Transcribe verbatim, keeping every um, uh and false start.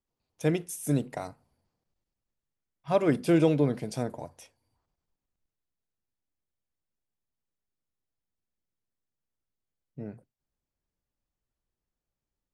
재밌으니까. 하루 이틀 정도는 괜찮을 것 같아. 응.